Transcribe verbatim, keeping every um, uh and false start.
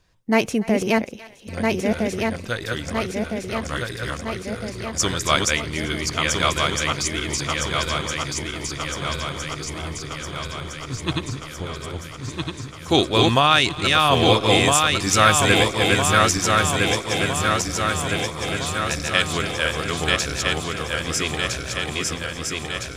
nineteen thirty. nineteen thirty. It's almost like they knew that these guys were like cool. Well, my yeah, what is my designs the limit, events now designs the limit, events now designs the limit, events now Edward Edward Edward Edward Edward Edward Edward Edward Edward Edward Edward Edward Edward Edward Edward